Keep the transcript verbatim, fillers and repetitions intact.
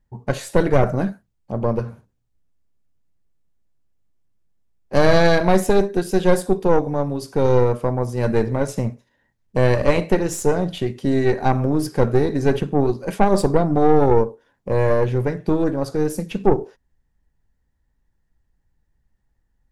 Acho que você tá ligado, né? A banda. É, mas você, você já escutou alguma música famosinha deles, mas assim, é, é interessante que a música deles é tipo, é, fala sobre amor, é, juventude, umas coisas assim, tipo,